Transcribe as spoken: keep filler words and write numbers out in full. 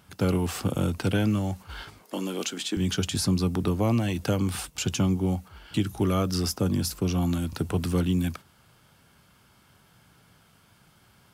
hektarów terenu. One oczywiście w większości są zabudowane i tam w przeciągu kilku lat zostanie stworzone te podwaliny.